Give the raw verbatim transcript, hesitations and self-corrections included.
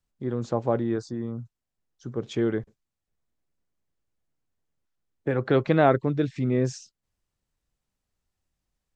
Ir a un safari así, súper chévere. Pero creo que nadar con delfines